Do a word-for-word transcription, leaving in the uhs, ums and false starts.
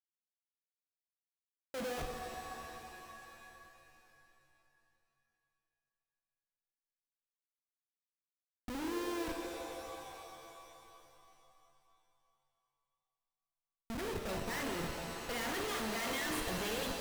Pero además las ganas de